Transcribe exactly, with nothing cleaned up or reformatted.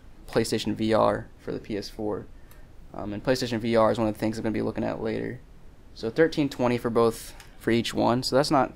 PlayStation V R for the P S four. Um, and PlayStation V R is one of the things I'm going to be looking at later. So thirteen twenty for both, for each one, so that's not